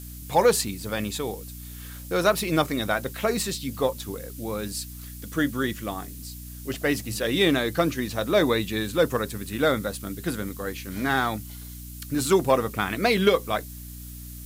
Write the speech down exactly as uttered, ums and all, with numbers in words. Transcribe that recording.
policies of any sort. There was absolutely nothing of that. The closest you got to it was the pre-brief lines, which basically say, you know, countries had low wages, low productivity, low investment because of immigration. Now, this is all part of a plan. It may look like